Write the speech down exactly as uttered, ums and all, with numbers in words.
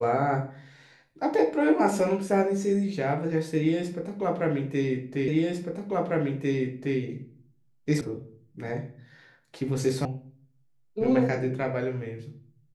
lá. Até programação não precisava nem ser de Java, já seria espetacular para mim ter, ter, seria espetacular para mim ter, ter isso, né? Que você só no mercado de trabalho mesmo.